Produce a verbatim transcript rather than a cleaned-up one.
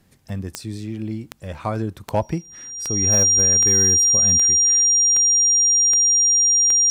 and it's usually uh, harder to copy, so you have uh, barriers for entry.